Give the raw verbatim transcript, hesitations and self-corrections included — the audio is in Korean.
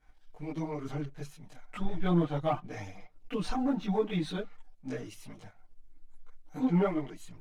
공동으로 설립했습니다. 두 변호사가? 네. 또 상권 직원도 있어요? 네, 있습니다. 한 두 명 정도 있습니다.